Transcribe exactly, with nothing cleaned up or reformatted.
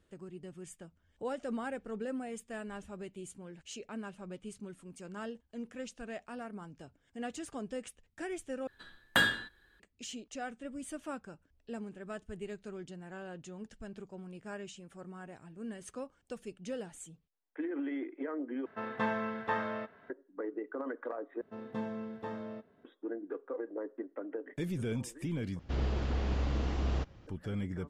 categorii de vârstă. O altă mare problemă este analfabetismul și analfabetismul funcțional în creștere alarmantă. În acest context, care este rolul și ce ar trebui să facă? L-am întrebat pe directorul general adjunct pentru comunicare și informare al UNESCO, Tofik Gelasi. Clearly, young youth by the economic crisis during the COVID nineteen pandemic. Evident, tinerii puternic de